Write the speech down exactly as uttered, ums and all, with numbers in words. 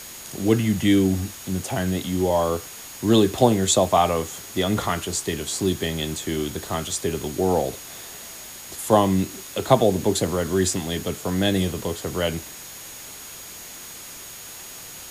what do you do in the time that you are really pulling yourself out of the unconscious state of sleeping into the conscious state of the world? From a couple of the books I've read recently, but from many of the books I've read,